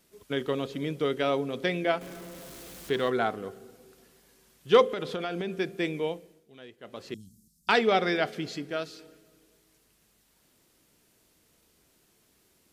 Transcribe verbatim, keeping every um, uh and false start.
con el conocimiento que cada uno tenga, pero hablarlo. Yo personalmente tengo una discapacidad. Hay barreras físicas